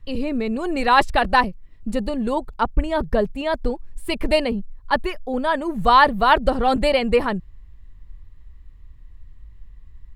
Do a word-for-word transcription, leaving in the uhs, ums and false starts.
ਇਹ ਮੈਨੂੰ ਨਿਰਾਸ਼ ਕਰਦਾ ਹੈ ਜਦੋਂ ਲੋਕ ਆਪਣੀਆਂ ਗ਼ਲਤੀਆਂ ਤੋਂ ਸਿੱਖਦੇ ਨਹੀਂ ਅਤੇ ਉਨ੍ਹਾਂ ਨੂੰ ਵਾਰ ਵਾਰ ਦੁਹਰਾਉਂਦੇ ਰਹਿੰਦੇ ਹਨ